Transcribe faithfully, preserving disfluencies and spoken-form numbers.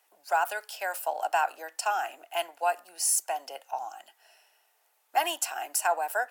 rather careful about your time and what you spend it on. Many times, however,